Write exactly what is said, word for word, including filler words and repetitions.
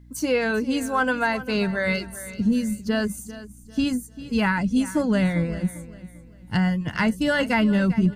Too. He's one of my favorites. He's just, he's, yeah, he's hilarious. And I feel like I know people